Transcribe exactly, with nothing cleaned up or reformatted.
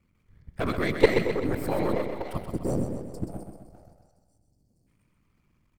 Have a great day. Move forward.